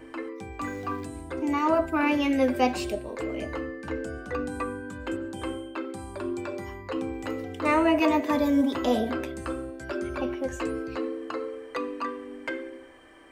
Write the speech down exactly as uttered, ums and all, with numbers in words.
Now we're pouring in the vegetable oil. Now we're gonna put in the egg.